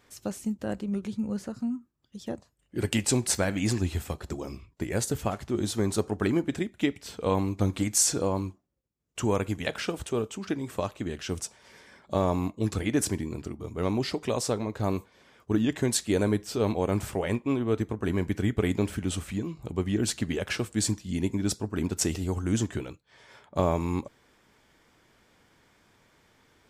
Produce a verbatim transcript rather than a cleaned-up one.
Was sind da die möglichen Ursachen, Richard? Ja, da geht es um zwei wesentliche Faktoren. Der erste Faktor ist, wenn es ein Problem im Betrieb gibt, ähm, dann geht es ähm, zu einer Gewerkschaft, zu einer zuständigen Fachgewerkschaft ähm, und redet mit ihnen drüber. Weil man muss schon klar sagen, man kann, oder ihr könnt gerne mit ähm, euren Freunden über die Probleme im Betrieb reden und philosophieren, aber wir als Gewerkschaft, wir sind diejenigen, die das Problem tatsächlich auch lösen können. Ähm,